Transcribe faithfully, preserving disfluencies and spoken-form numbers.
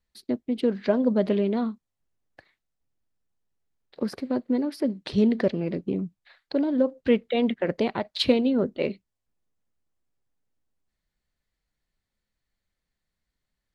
उसने अपने जो रंग बदले ना, तो उसके बाद मैं ना उससे घिन करने लगी हूँ। तो ना लोग प्रिटेंड करते हैं, अच्छे नहीं होते।